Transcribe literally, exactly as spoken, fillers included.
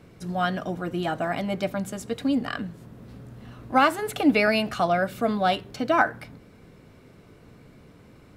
one over the other and the differences between them. Rosins can vary in color from light to dark.